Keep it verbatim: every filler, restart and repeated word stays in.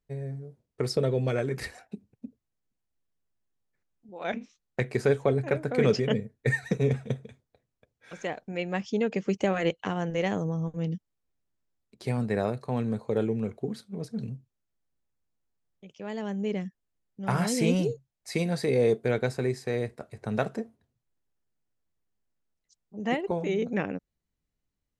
Eh, persona con mala letra. Bueno, Hay que saber jugar las cartas que uno aprovechar. tiene. O sea, me imagino que fuiste abare- abanderado más o menos. ¿Qué abanderado es como el mejor alumno del curso? Algo así, ¿no? El que va a la bandera. ¿No Ah, hay ahí? sí. Sí, no sé, eh, pero acá se le dice esta- estandarte. Es como... Darte. No, no.